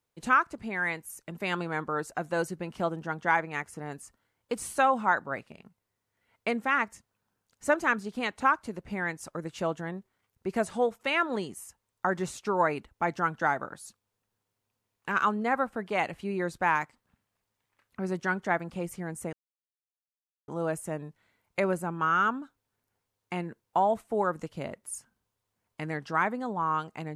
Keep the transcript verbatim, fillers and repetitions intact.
You talk to parents and family members of those who've been killed in drunk driving accidents. It's so heartbreaking. In fact, sometimes you can't talk to the parents or the children because whole families are destroyed by drunk drivers. I'll never forget a few years back, there was a drunk driving case here in Saint Louis, and it was a mom and all four of the kids. And they're driving along, and a